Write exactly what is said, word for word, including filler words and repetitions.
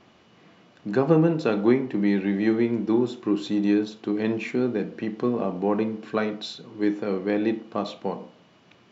governments are going to be reviewing those procedures to ensure that people are boarding flights with a valid passport